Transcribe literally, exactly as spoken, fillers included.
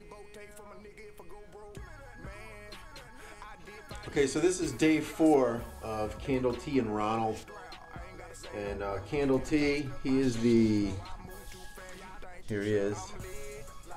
Okay, so this is day four of Candle T and Ronald. And uh, Candle T, he is the, here he is.